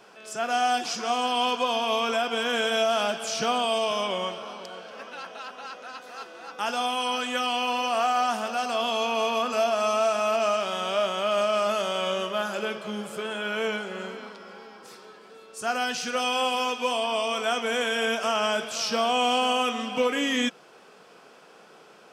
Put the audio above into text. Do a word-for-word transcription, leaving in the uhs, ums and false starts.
سرش را با لب عطشان الا یا اهل العالم اهل کوفه سرش را با لب عطشان برید